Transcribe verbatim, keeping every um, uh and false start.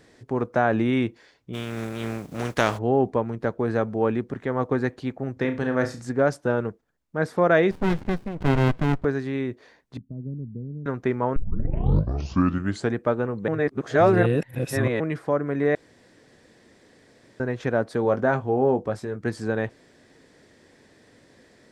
por estar ali em, em muita roupa, muita coisa boa ali, porque é uma coisa que com o tempo ele vai se desgastando. Mas fora isso, uma coisa de, de pagando bem, né? Não tem mal serviço ali pagando bem, né? Já o É, é só. né, o uniforme ele é, né, tirado do seu guarda-roupa, você não precisa, né?